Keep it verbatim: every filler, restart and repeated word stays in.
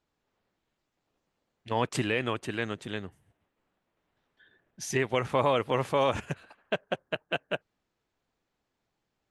No, chileno, chileno, chileno. Sí, por favor, por favor.